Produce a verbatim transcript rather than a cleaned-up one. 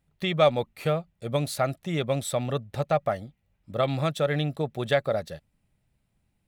ମୁକ୍ତି ବା ମୋକ୍ଷ ଏବଂ ଶାନ୍ତି ଏବଂ ସମୃଦ୍ଧତା ପାଇଁ ବ୍ରହ୍ମଚରିଣୀଙ୍କୁ ପୂଜା କରାଯାଏ ।